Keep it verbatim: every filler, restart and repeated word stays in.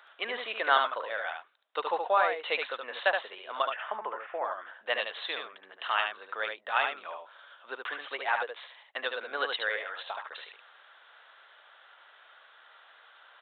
In this economical era, the Kokwai takes of necessity a much humbler form than it assumed in the time of the great daimyo, of the princely abbots, and of the military aristocracy.